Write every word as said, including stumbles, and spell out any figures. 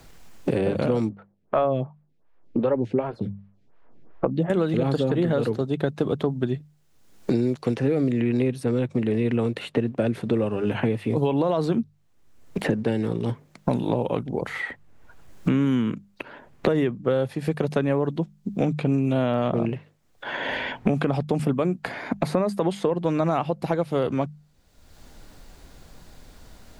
آه اه. ترامب. آه. ضربه في لحظة. طب دي حلوة، دي في كنت لحظة واحدة اشتريها يا ضربه. اسطى، دي كانت تبقى توب دي. مم، كنت هتبقى مليونير، زمانك مليونير لو انت اشتريت بألف دولار ولا حاجة فيهم. والله العظيم. صدقني والله. الله اكبر. امم طيب، آه، في فكرة تانية برضو ممكن آه، قول لي. ممكن احطهم في البنك. اصل انا يا اسطى بص برضو ان انا احط حاجة في مك...